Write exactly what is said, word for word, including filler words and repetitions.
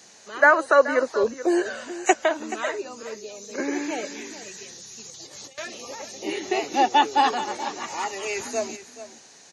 That was so beautiful. Mari over there getting I done had something.